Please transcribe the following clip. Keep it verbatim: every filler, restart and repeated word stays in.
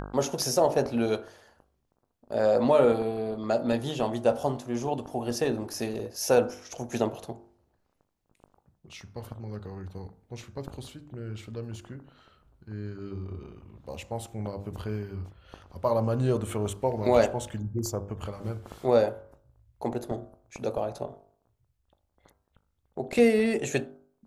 Moi, je trouve que c'est ça, en fait, le... euh, moi, euh, ma, ma vie, j'ai envie d'apprendre tous les jours, de progresser, donc c'est ça, je trouve, le plus important. Je suis parfaitement d'accord avec toi. Moi, je fais pas de crossfit, mais je fais de la muscu. Et euh, bah, je pense qu'on a à peu près, euh, à part la manière de faire le sport, bah, je Ouais, pense que l'idée, c'est à peu près la même. ouais, complètement. Je suis d'accord avec toi. Ok, je vais